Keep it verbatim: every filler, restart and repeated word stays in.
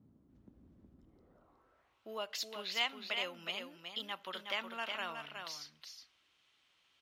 Ho exposem breument i n'aportem les raons.